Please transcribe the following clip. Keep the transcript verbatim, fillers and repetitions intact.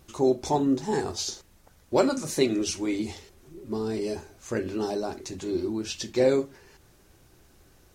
called Pond House. One of the things we, my uh, friend and I liked to do was to go